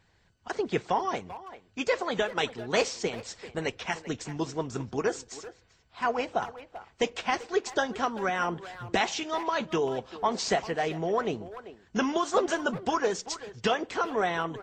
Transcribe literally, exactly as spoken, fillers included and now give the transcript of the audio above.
I think you're fine. You definitely don't make less sense than the Catholics, Muslims and Buddhists. However, the Catholics don't come round bashing on my door on Saturday morning. The Muslims and the Buddhists don't come round